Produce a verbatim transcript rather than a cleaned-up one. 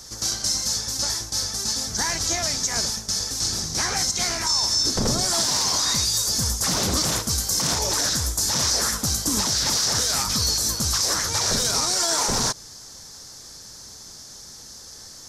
Try to kill each other. Now let's get it on.